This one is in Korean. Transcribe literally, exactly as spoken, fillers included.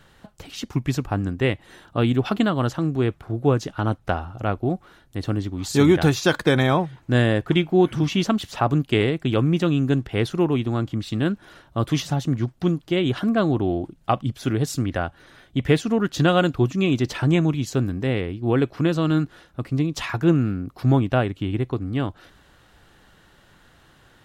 택시 불빛을 봤는데 어, 이를 확인하거나 상부에 보고하지 않았다라고 네, 전해지고 있습니다. 여기부터 시작되네요. 네, 그리고 두 시 삼십사 분께 그 연미정 인근 배수로로 이동한 김 씨는 어, 두 시 사십육 분께 이 한강으로 앞 입수를 했습니다. 이 배수로를 지나가는 도중에 이제 장애물이 있었는데 이거 원래 군에서는 굉장히 작은 구멍이다 이렇게 얘기를 했거든요.